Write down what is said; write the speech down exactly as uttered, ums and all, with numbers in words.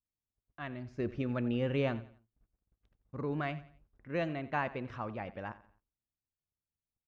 อ่านหนังสือพิมพ์วันนี้เรียงรู้ไหมเรื่องนั้นกลายเป็นข่าวใหญ่ไปละ